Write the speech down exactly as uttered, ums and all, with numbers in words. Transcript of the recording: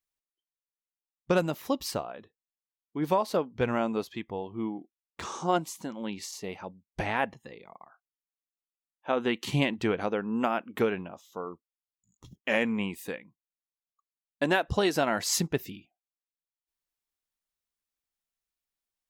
But on the flip side, we've also been around those people who constantly say how bad they are, how they can't do it, how they're not good enough for anything. And that plays on our sympathy.